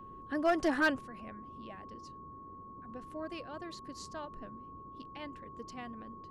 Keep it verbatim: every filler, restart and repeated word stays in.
I'm going to hunt for him, he added. And before the others could stop him, he entered the tenement.